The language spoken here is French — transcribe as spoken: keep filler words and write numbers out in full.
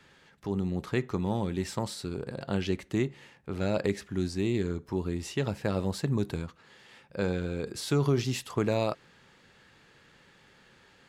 pour nous montrer comment l'essence injectée va exploser pour réussir à faire avancer le moteur. Euh, ce registre-là